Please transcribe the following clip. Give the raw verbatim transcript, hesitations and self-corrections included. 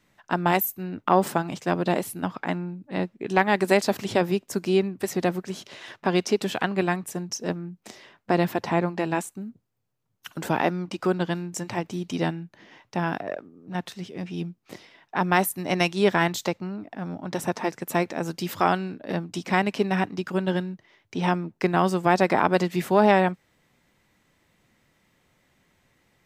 am meisten auffangen. Ich glaube, da ist noch ein äh, langer gesellschaftlicher Weg zu gehen, bis wir da wirklich paritätisch angelangt sind ähm, bei der Verteilung der Lasten. Und vor allem die Gründerinnen sind halt die, die dann da äh, natürlich irgendwie am meisten Energie reinstecken. Ähm, und das hat halt gezeigt, also die Frauen, ähm, die keine Kinder hatten, die Gründerinnen, die haben genauso weitergearbeitet wie vorher,